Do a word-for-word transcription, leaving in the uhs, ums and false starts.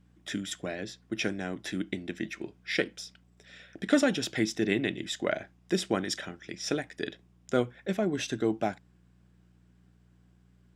two squares, which are now two individual shapes. Because I just pasted in a new square, this one is currently selected, though if I wish to go back